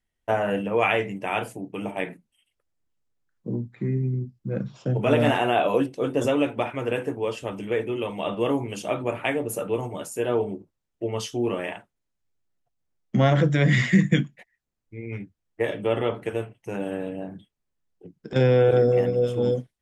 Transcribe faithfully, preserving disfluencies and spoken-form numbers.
آه، اللي هو عادي انت عارفه وكل حاجه. اوكي، لا خد بالك، استنى. انا انا قلت قلت ازولك باحمد راتب واشرف عبد الباقي، دول هم ادوارهم مش اكبر حاجه، بس ادوارهم مؤثره و... ومشهوره يعني. ما انا خدت بالي. مم. جرب كده ت... يعني شوف.